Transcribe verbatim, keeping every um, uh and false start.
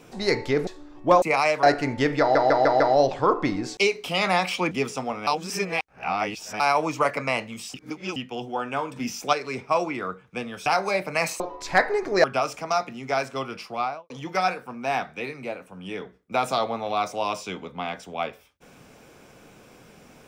Be a gift. Well, see, I, I can give y'all all herpes. It can actually give someone an elves in that. I always recommend you see the people who are known to be slightly hoier than yourself. That way, if an S technically does come up and you guys go to trial, you got it from them. They didn't get it from you. That's how I won the last lawsuit with my ex-wife.